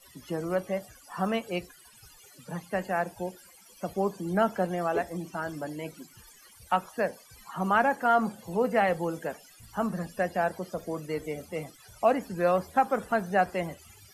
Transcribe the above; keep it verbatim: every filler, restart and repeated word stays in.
जरूरत है हमें एक भ्रष्टाचार को सपोर्ट न करने वाला इंसान बनने की। अक्सर हमारा काम हो जाए बोलकर हम भ्रष्टाचार को सपोर्ट देते रहते हैं और इस व्यवस्था पर फंस जाते हैं